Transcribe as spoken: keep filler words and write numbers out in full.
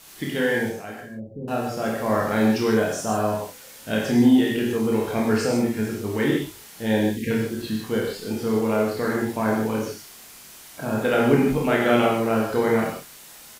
to carrying a sidecar. I still have a sidecar. I enjoy that style. Uh, to me, it gets a little cumbersome because of the weight and because of the two clips. And so what I was starting to find was uh, that I wouldn't put my gun on when I was going up